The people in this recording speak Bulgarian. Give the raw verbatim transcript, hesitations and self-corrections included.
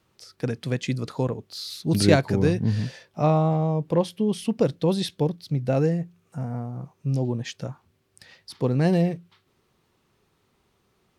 където вече идват хора от, от всякъде. Mm-hmm. А, просто супер. Този спорт ми даде а, много неща. Според мен е